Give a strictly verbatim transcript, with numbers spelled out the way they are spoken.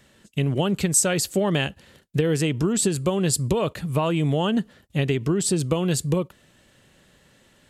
In one concise format, there is a Bruce's Bonus Book, Volume one, and a Bruce's Bonus Book